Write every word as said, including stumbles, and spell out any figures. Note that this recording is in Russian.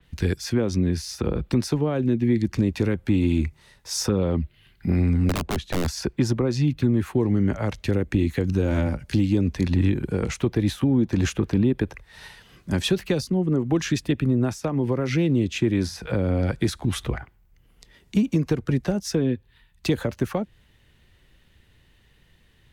связанные с танцевальной двигательной терапией, с, допустим, с изобразительными формами арт-терапии, когда клиент или что-то рисует, или что-то лепит, все-таки основаны в большей степени на самовыражении через э, искусство и интерпретации тех артефактов,